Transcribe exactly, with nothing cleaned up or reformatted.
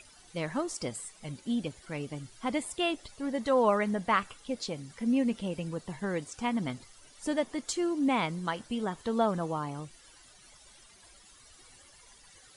Their hostess and Edith Craven had escaped through the door in the back kitchen, communicating with the Hurd's tenement, so that the two men might be left alone a while.